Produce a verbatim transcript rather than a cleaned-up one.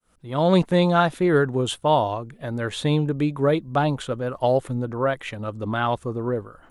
The only thing I feared was fog, and there seemed to be great banks of it off in the direction of the mouth of the river.